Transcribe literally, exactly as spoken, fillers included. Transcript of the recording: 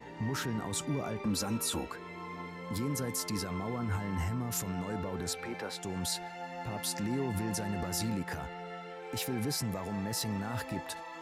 Muscheln aus uraltem Sandzug. Jenseits dieser Mauern hallen Hämmer vom Neubau des Petersdoms. Papst Leo will seine Basilika. Ich will wissen, warum Messing nachgibt